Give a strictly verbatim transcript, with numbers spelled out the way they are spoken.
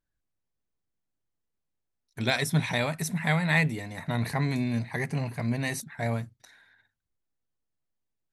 لا، اسم الحيوان اسم حيوان عادي، يعني احنا هنخمن الحاجات اللي هنخمنها اسم حيوان.